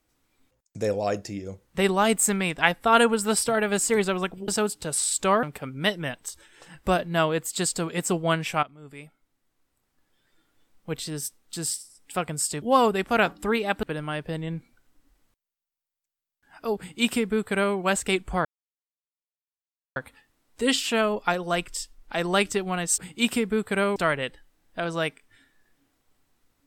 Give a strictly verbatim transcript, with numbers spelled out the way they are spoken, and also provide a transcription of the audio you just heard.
They lied to you. They lied to me. I thought it was the start of a series. I was like, episodes to start on commitment. But no, it's just a it's a one-shot movie. Which is just fucking stupid. Whoa, they put out three episodes, in my opinion. Oh, Ikebukuro Westgate Park. This show, I liked I liked it when I Ikebukuro started. I was like,